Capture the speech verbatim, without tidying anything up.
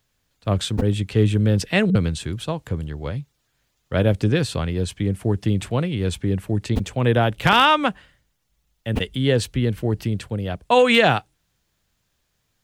Talk some Rage Occasion men's and women's hoops, all coming your way. Right after this on E S P N fourteen twenty, E S P N fourteen twenty dot com, and the E S P N fourteen twenty app. Oh, yeah.